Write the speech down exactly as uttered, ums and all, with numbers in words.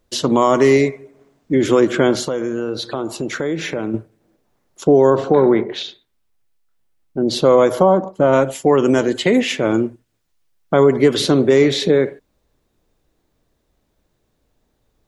Samadhi, usually translated as concentration, for four weeks. And so I thought that for the meditation, I would give some basic